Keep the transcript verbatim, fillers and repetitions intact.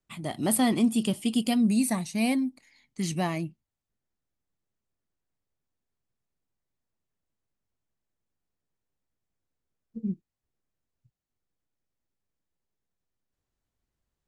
واحدة مثلا، انت يكفيكي كام بيس عشان تشبعي؟ مم.